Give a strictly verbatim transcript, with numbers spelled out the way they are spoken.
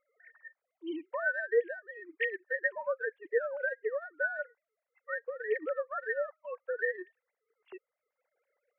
Y paralelamente tenemos otra chica ahora que va a andar recorriendo los barrios porteres.